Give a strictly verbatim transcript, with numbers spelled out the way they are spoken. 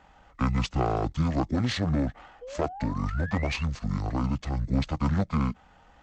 en esta tierra. ¿Cuáles son los factores, ¿no?, que más influyen a raíz de esta encuesta? ¿Qué es lo que